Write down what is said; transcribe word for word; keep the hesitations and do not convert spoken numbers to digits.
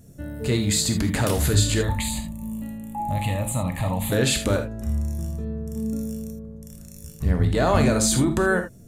Okay, you stupid cuttlefish jerks. Okay, that's not a cuttlefish, but... There we go, I got a swooper.